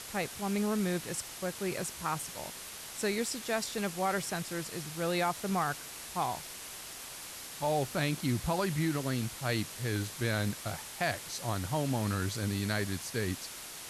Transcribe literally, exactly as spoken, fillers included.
pipe plumbing removed as quickly as possible. So your suggestion of water sensors is really off the mark, Paul. Oh, thank you. Polybutylene pipe has been a hex on homeowners in the United States.